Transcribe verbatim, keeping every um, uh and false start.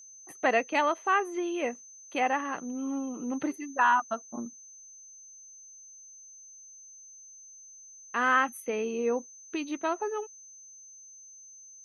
Espera, que ela fazia, que era, não, não precisava. Ah, sei, eu pedi pra ela fazer um.